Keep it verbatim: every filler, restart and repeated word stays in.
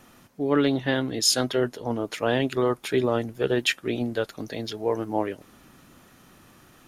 Worlingham is centred on a triangular tree-lined village green that contains a war memorial.